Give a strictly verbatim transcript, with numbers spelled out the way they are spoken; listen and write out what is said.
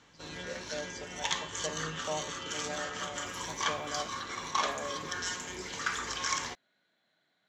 Sì, e beh, insomma, rilassarmi un po' perché magari hanno una zona, ehm